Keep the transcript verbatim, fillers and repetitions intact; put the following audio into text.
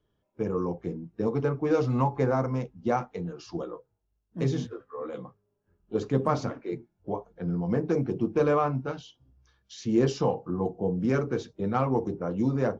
pero lo que tengo que tener cuidado es no quedarme ya en el suelo. Uh-huh. Ese es el problema. Entonces, ¿qué pasa? Que en el momento en que tú te levantas, si eso lo conviertes en algo que te ayude a